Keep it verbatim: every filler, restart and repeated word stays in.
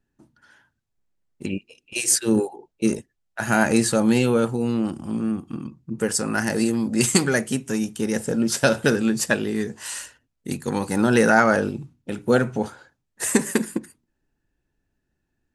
Y, y su, y, ajá, y su amigo es un, un- un personaje bien, bien blaquito y quería ser luchador de lucha libre. Y como que no le daba el, el cuerpo.